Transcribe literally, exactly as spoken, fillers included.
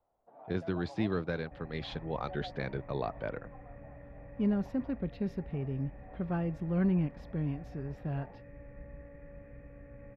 is the receiver of that information will understand it a lot better. You know, simply participating provides learning experiences that